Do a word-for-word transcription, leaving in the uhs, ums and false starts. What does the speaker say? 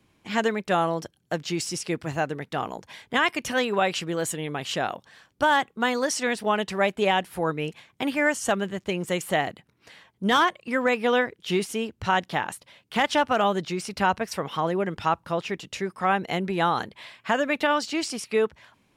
Heather McDonald of Juicy Scoop with Heather McDonald. Now, I could tell you why you should be listening to my show, but my listeners wanted to write the ad for me, and here are some of the things they said. Not your regular Juicy podcast. Catch up on all the juicy topics from Hollywood and pop culture to true crime and beyond. Heather McDonald's Juicy Scoop,